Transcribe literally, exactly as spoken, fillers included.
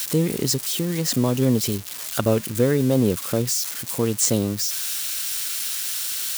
There is a curious modernity about very many of Christ's recorded sayings.